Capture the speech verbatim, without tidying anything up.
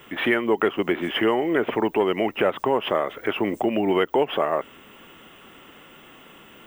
diciendo que su decisión es fruto de muchas cosas, es un cúmulo de cosas.